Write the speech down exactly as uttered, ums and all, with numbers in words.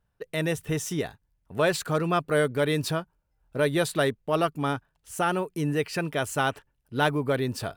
Anaesthesia वयस्कहरूमा प्रयोग गरिन्छ र यसलाई पलकमा सानो इन्जेक्सनका साथ लागु गरिन्छ।